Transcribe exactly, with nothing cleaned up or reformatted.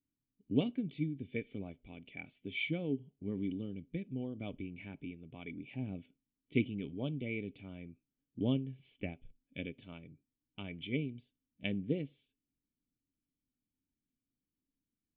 Welcome to the Fit for Life podcast, the show where we learn a bit more about being happy in the body we have, taking it one day at a time, one step at a time. I'm James, and this